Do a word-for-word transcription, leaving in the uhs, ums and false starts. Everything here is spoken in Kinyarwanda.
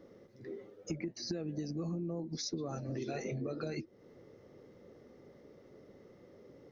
Ibyo tuzabigezwaho no gusobanurira imbaga